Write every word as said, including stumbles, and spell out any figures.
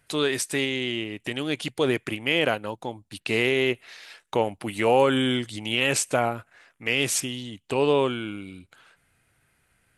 todo este, tenía un equipo de primera, ¿no? Con Piqué, con Puyol, Iniesta, Messi, y todo el-